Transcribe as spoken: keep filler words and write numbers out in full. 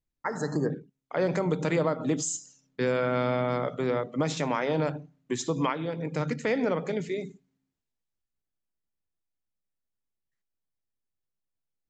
عايزه كده، ايا كان بالطريقه بقى، بلبس، ب- ب- بمشيه معينه، باسلوب معين. انت اكيد فاهمني انا بتكلم في ايه.